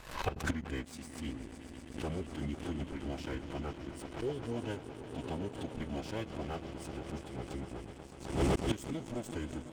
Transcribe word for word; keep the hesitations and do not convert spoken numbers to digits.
Открытая в системе. Тому, кто никто не приглашает понадобится полгода, и тому, кто приглашает понадобится, допустим, один год. То есть, ну, просто идут